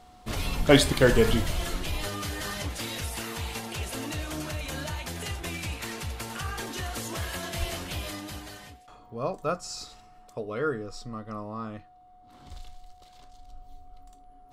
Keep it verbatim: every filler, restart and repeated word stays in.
I used to care Genji. Well, that's hilarious, I'm not gonna lie.